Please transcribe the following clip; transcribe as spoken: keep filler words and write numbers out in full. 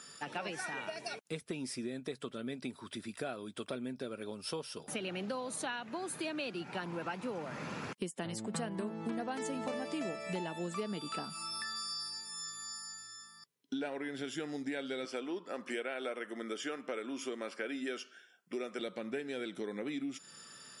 La cabeza. Este incidente es totalmente injustificado y totalmente vergonzoso. Celia Mendoza, Voz de América, Nueva York. Están escuchando un avance informativo de La Voz de América. La Organización Mundial de la Salud ampliará la recomendación para el uso de mascarillas durante la pandemia del coronavirus.